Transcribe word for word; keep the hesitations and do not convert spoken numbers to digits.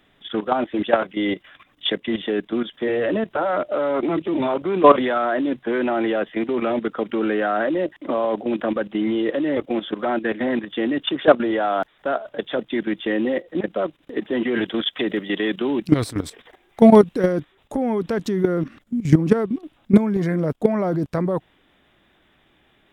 Sugan Simshaki Shapti Duz Pay and it Magu Loria and it Ternalia Single Lamb Coptolia and it Guntambadini and it Consugan the land Jenny Chief Shablia a chapter to Jenny and it's enjoyed to spade if you do. Congo Congo Tachi Junja no Ligen La Conla Tamba